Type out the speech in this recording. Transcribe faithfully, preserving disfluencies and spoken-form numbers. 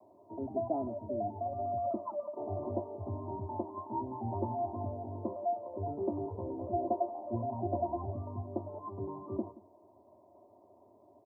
There's the Sonic theme.